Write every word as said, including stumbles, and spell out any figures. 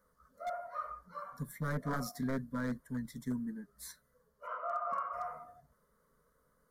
The flight was delayed by twenty-two minutes.